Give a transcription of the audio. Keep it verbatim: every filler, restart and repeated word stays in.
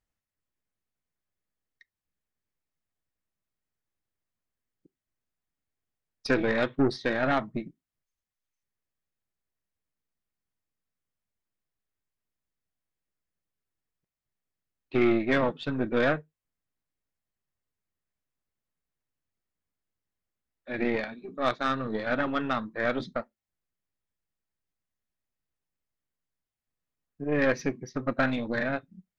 चलो यार पूछ लो यार आप भी। ठीक है, ऑप्शन दे दो यार। अरे यार ये तो आसान हो गया यार, अमन नाम था यार उसका। अरे ऐसे कैसे पता नहीं होगा यार।